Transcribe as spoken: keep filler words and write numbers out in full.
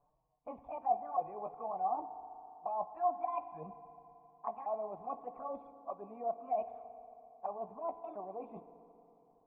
His camp has no idea what's going on. While Phil Jackson, a guy that was once the coach of the New York Knicks, that was once in a relationship